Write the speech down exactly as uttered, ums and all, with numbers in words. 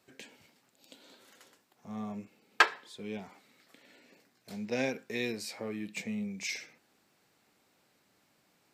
Um, so yeah, and that is how you change